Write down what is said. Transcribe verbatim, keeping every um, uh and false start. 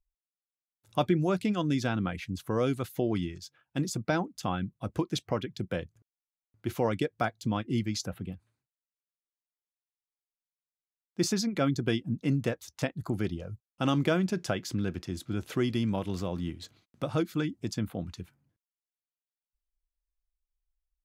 I've been working on these animations for over four years, and it's about time I put this project to bed before I get back to my E V stuff again. This isn't going to be an in-depth technical video, and I'm going to take some liberties with the three D models I'll use, but hopefully it's informative.